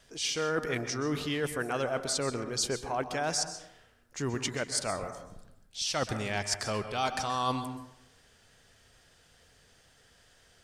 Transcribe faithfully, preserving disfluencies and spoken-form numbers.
Sherb and Drew here for another episode of the Misfit Podcast. Drew, what you got to start with? sharpen the axe co dot com.